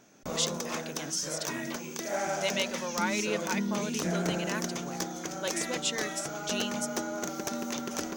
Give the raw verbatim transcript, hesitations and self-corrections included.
pushing back against this time. They make a variety of high-quality clothing and activewear, like sweatshirts, jeans,